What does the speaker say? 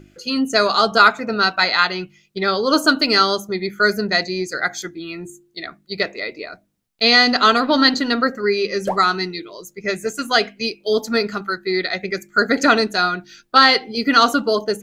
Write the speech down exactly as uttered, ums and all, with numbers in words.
protein. So I'll doctor them up by adding, you know, a little something else, maybe frozen veggies or extra beans. You know, you get the idea. And honorable mention number three is ramen noodles, because this is like the ultimate comfort food. I think it's perfect on its own, but you can also bulk this